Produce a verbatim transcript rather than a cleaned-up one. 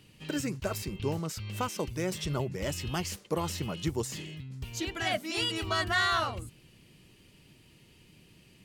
Apresentar sintomas? Faça o teste na U B S mais próxima de você. Te previne, Manaus!